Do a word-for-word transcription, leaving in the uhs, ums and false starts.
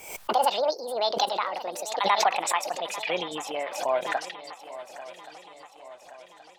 There is a really easy way to get data out of the LIMS system, and that's what Kinesize makes it really easier for the customers.